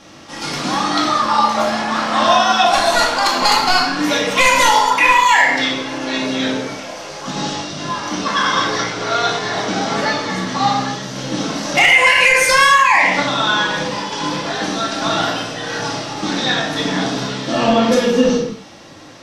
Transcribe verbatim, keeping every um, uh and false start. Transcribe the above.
Oh my goodness, this